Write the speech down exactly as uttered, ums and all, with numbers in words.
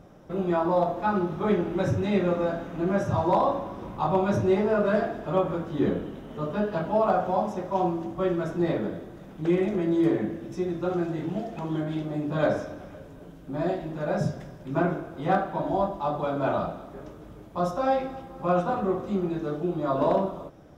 Noem je Allah kan bëjnë mes neve dhe në mes Allah, apo mes neve dhe robëve të tjerë. Do të thotë e para e pa se kanë bëjnë mes neve, njëri me njërin, i cili do me ndihmu, por me me interes. Me interes merr jap komand apo e merr. Pastaj vazhdon rrugtimin e dërguar i Allah